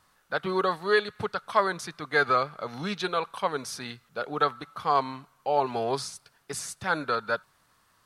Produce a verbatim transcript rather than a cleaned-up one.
that we would have really put a currency together, a regional currency that would have become almost a standard that